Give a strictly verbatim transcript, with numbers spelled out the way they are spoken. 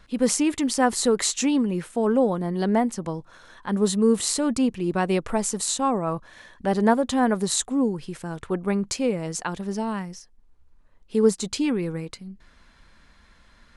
He perceived himself so extremely forlorn and lamentable, and was moved so deeply by the oppressive sorrow, that another turn of the screw, he felt, would bring tears out of his eyes. He was deteriorating.